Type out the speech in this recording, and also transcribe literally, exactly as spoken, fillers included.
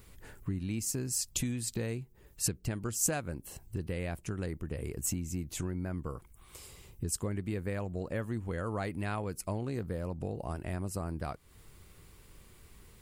Releases Tuesday, September seventh, the day after Labor Day. It's easy to remember. It's going to be available everywhere. Right now, it's only available on Amazon dot com.